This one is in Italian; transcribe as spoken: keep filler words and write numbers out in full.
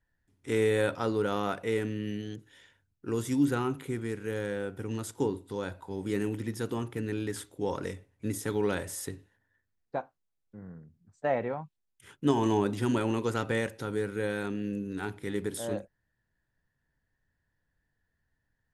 E allora, ehm, lo si usa anche per, eh, per un ascolto, ecco, viene utilizzato anche nelle scuole, inizia con la S. Ca- mm, stereo? No, no, diciamo è una cosa aperta per ehm, anche le persone. Eh,